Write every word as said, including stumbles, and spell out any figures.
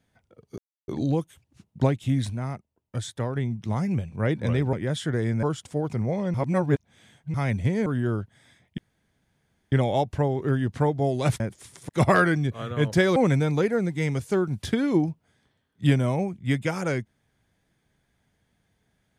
look like he's not a starting lineman, right? And right. they wrote yesterday in the first fourth and one, Hubner behind him or your, you know, all pro or your Pro Bowl left at guard and, and Taylor. And then later in the game, a third and two, you know, you got to